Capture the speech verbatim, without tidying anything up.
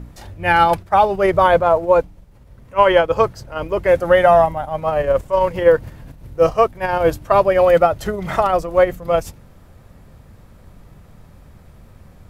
now, probably by about what, oh yeah, the hooks, I'm looking at the radar on my, on my uh, phone here. The hook now is probably only about two miles away from us.